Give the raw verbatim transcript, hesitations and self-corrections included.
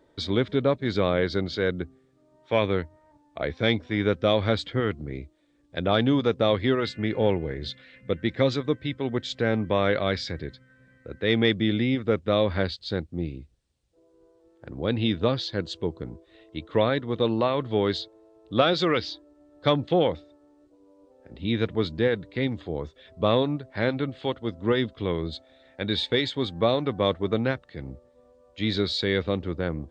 lifted up his eyes and said, Father, I thank thee that thou hast heard me, and I knew that thou hearest me always, but because of the people which stand by I said it, that they may believe that thou hast sent me. And when he thus had spoken, he cried with a loud voice, Lazarus, come forth. And he that was dead came forth, bound hand and foot with grave clothes, and his face was bound about with a napkin. Jesus saith unto them,